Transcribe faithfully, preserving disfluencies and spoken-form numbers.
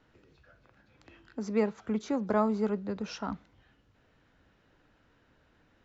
сбер включи в браузере для душа